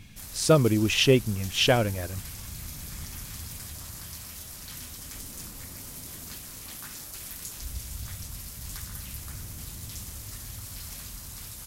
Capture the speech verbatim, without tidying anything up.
Somebody was shaking him, shouting at him.